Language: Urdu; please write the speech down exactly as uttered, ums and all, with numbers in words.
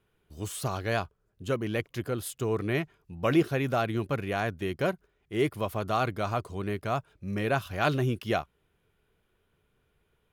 غصہ آ گیا جب الیکٹریکل اسٹور نے بڑی خریداریوں پر رعایت دے کر ایک وفادار گاہک ہونے کا میرا خیال نہیں کیا۔